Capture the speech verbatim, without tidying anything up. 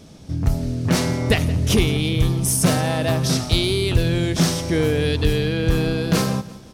Te kényszeres élősködő.